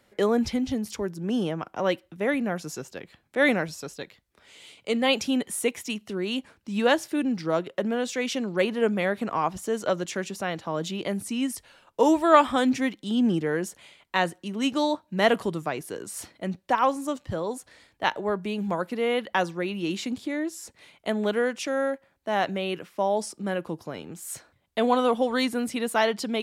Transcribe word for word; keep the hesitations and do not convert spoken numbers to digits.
ill intentions towards me. I'm like very narcissistic, very narcissistic. In nineteen sixty-three, the U S Food and Drug Administration raided American offices of the Church of Scientology and seized over one hundred e-meters as illegal medical devices and thousands of pills that were being marketed as radiation cures and literature that made false medical claims. And one of the whole reasons he decided to make